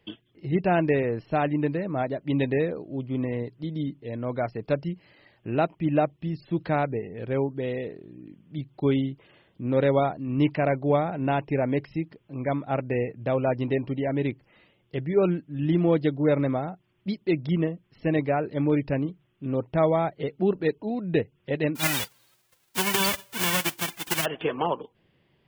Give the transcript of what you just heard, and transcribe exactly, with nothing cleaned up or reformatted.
hitande salinde nde ma ƴaɓɓinde nde ujune ɗiɗi e nogas e tati lappi lappi sukaɓe rewɓe ɓikkoy no rewa Nicaragua natira Mexique ngam arde dawlaji ndentuɗi Amérique e biol limoje gouvernement ɓiɓɓe Guinée Sénégal e Mauritanie no tawa e ɓurɓe ɗuɗde eɗen ɗanne ɗum ɗo no waɗi particularité mawɗo